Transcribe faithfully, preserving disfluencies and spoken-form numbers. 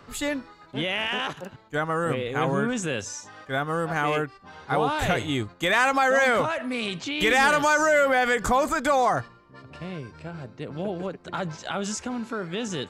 option? Yeah. Get out of my room, Wait, Howard. Who is this? Get out of my room, okay. Howard. I Why? will cut you. Get out of my room. Don't cut me, Jesus. Get out of my room, Evan. Close the door. Okay, God. Well, what? I, I was just coming for a visit.